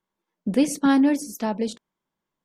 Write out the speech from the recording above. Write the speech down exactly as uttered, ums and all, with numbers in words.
These Spaniards established